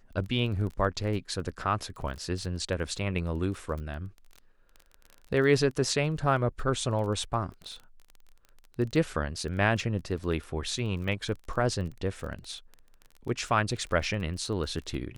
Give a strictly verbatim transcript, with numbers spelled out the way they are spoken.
a being who partakes of the consequences instead of standing aloof from them. There is at the same time a personal response. The difference, imaginatively foreseen, makes a present difference, which finds expression in solicitude,